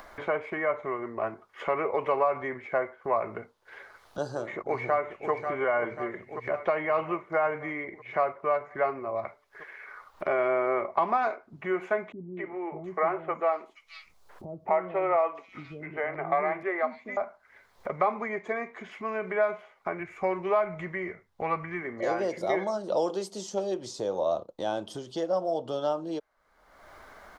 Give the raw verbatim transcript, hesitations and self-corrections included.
Mesela şeyi hatırladım ben. Sarı Odalar diye bir şarkısı vardı. İşte o şarkı çok güzeldi. Hatta yazıp verdiği şarkılar falan da var. Ee, ama diyorsan ki bu Fransa'dan parçalar alıp üzerine aranje yaptı. Ben bu yetenek kısmını biraz hani sorgular gibi olabilirim yani. Evet Çünkü... ama orada işte şöyle bir şey var. Yani Türkiye'de ama o dönemde